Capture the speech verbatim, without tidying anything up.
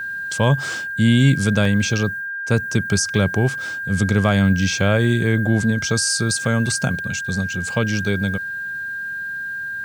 i wydaje mi się, że te typy sklepów wygrywają dzisiaj głównie przez swoją dostępność. To znaczy wchodzisz do jednego